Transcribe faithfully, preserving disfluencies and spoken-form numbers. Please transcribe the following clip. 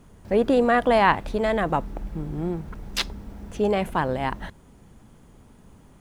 เฮ้ยดีมากเลยอะที่นั่นอะแบบที่ในฝันเลยอะ